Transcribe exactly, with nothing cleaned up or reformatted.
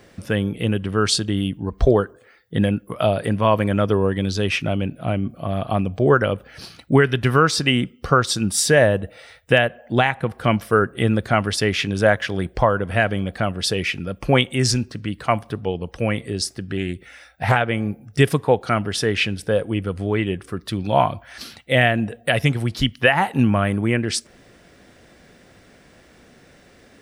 thing in a diversity report in an, uh, involving another organization I'm in, I'm uh, on the board of, where the diversity person said that lack of comfort in the conversation is actually part of having the conversation. The point isn't to be comfortable. The point is to be having difficult conversations that we've avoided for too long. And I think if we keep that in mind, we understand